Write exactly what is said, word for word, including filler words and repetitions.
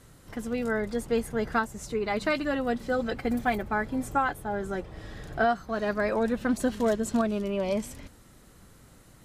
because we were just basically across the street. I tried to go to Woodfield but couldn't find a parking spot, so I was like, ugh, whatever. I ordered from Sephora this morning anyways.